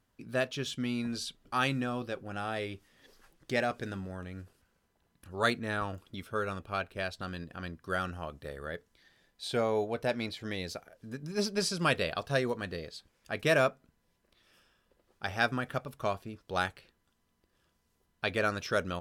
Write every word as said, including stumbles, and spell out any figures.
That just means I know that when I get up in the morning, right now, you've heard on the podcast, I'm in I'm in Groundhog Day, right? So what that means for me is, this, this is my day. I'll tell you what my day is. I get up, I have my cup of coffee, black. I get on the treadmill